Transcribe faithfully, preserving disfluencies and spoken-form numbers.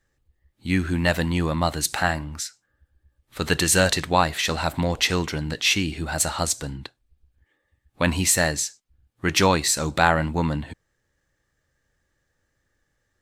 You who never knew a mother's pangs, for the deserted wife shall have more children than she who has a husband. When he says, Rejoice, O barren woman, who